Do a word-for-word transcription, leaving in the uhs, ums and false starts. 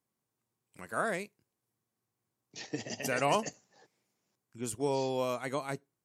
I'm like, all right. Is that all? He goes, well, uh, I go, I